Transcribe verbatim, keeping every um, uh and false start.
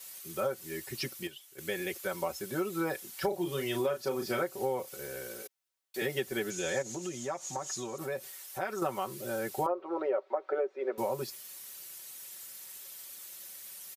da küçük bir bellekten bahsediyoruz ve çok uzun yıllar çalışarak o e, şeye getirebildiler. Yani bunu yapmak zor ve her zaman e, kuantumunu yapmak, klasiğine bu alış